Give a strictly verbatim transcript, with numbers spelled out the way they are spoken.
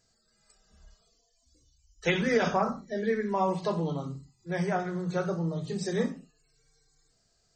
Tebliğ yapan, emri bil marufta bulunan, nehy-i anil münker'de bulunan kimsenin